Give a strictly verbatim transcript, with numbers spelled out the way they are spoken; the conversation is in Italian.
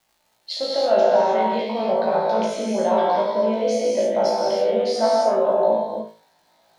Sotto l'altare è collocato il simulacro con i resti del pastorello sacro loco.